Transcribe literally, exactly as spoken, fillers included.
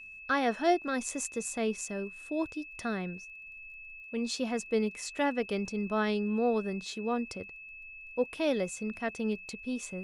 I have heard my sister say so forty times, when she has been extravagant in buying more than she wanted, or careless in cutting it to pieces.